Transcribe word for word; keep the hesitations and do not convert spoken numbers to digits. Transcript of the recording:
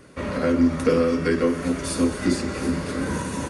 and uh, they don't have self-discipline.